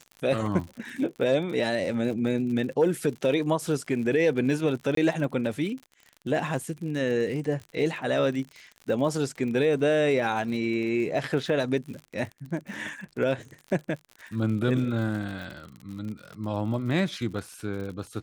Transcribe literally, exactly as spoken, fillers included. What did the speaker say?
ف- اه. فاهم يعني، من من من ألفة طريق مصر اسكندرية بالنسبة للطريق اللي احنا كنا فيه. لا حسيت ان ايه ده، ايه الحلاوة دي، ده مصر اسكندرية ده يعني اخر شارع بيتنا يعني. من ضمن ال- من ما هو ماشي، بس بس